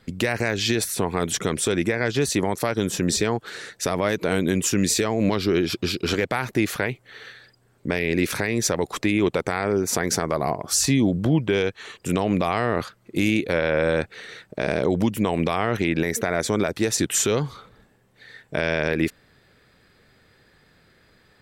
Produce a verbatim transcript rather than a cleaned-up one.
Les garagistes sont rendus comme ça. Les garagistes, ils vont te faire une soumission. Ça va être un, une soumission. Moi, je, je, je répare tes freins. Bien, les freins, ça va coûter au total cinq cents dollars. Si au bout de, du nombre d'heures et euh, euh, au bout du nombre d'heures et de l'installation de la pièce et tout ça, euh, les